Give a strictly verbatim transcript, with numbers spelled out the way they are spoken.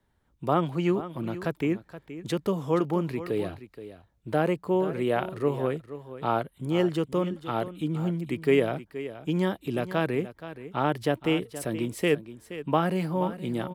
ᱵᱟᱝ ᱦᱩᱭᱩᱜ ᱚᱱᱟ ᱠᱷᱟᱹᱛᱤᱨ ᱡᱚᱛᱚ ᱦᱚᱲ ᱵᱚᱱ ᱨᱤᱠᱟᱹᱭᱟ ᱫᱟᱨᱮ ᱠᱚ ᱨᱮᱭᱟᱜ ᱨᱚᱦᱚᱭ ᱟᱨ ᱧᱮᱞ ᱡᱚᱛᱚᱱ ᱟᱨ ᱤᱧᱦᱚᱧ ᱨᱤᱠᱟᱹᱭᱟ ᱤᱧᱟᱹᱜ ᱮᱞᱟᱠᱟ ᱨᱮ ᱟᱨ ᱡᱟᱛᱮ ᱥᱟᱺᱜᱤᱧ ᱥᱮᱫ ᱵᱟᱦᱨᱮ ᱦᱚᱸ ᱤᱧᱟᱹᱜ